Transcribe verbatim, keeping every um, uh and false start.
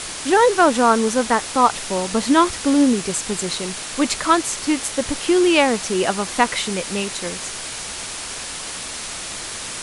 Jean Valjean was of that thoughtful but not gloomy disposition which constitutes the peculiarity of affectionate natures.